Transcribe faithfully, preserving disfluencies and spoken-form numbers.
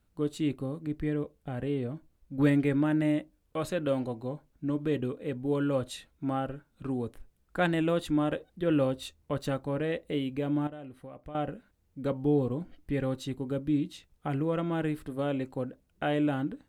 gochiko gi piero ariyo, gwenge ma ne osedongogo nobedo e bwo loch mar ruoth. Kane loch mar joloch ochakore e higa mar aluf apar gaboro piero ochiko gabich, alwora mar Rift Valley kod Highland